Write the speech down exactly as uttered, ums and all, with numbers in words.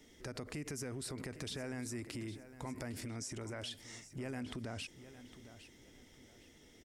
Tehát a kétezer-huszonkettes ellenzéki kampányfinanszírozás jelen tudás